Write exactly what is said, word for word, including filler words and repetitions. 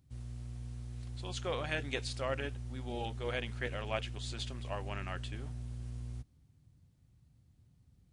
So let's go ahead and get started. We will go ahead and create our logical systems R one and R two.